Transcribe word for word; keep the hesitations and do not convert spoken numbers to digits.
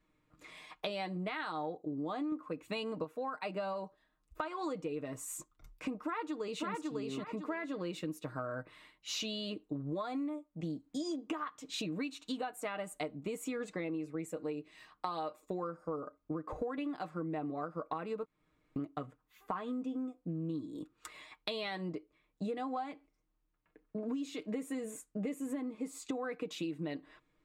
And now, one quick thing before I go, Viola Davis. Congratulations, congratulations, to congratulations to her. She won the EGOT. She reached EGOT status at this year's Grammys recently uh, for her recording of her memoir, her audiobook of Finding Me. And you know what? We should. This is this is an historic achievement.